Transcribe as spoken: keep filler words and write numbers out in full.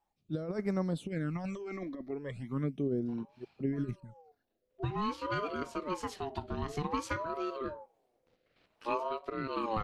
La verdad que no me suena, no anduve nunca por México, no tuve el, el privilegio. Bueno, es una de las cervezas junto con la cerveza Modelo, que es muy probable